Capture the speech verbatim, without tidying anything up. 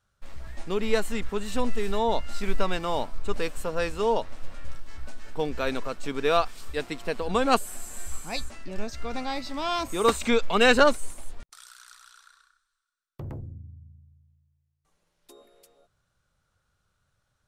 乗りやすいポジションというのを知るためのちょっとエクササイズを今回のカッチューブではやっていきたいと思います。はい、よろしくお願いします。よろしくお願いします。